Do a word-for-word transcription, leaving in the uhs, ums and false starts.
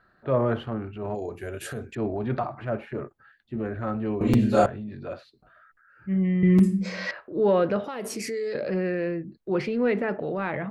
断腕上去之后，我觉得这就我就打不下去了，基本上就一直在一直在死。嗯，我的话其实呃，我是因为在国外，然后